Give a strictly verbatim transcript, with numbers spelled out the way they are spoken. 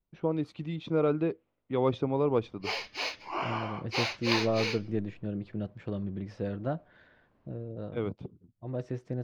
Şu an eskidiği için herhalde yavaşlamalar başladı. Anladım. S S D vardır diye düşünüyorum iki bin altmış olan bir bilgisayarda. Ee, Evet. ama S S D'nin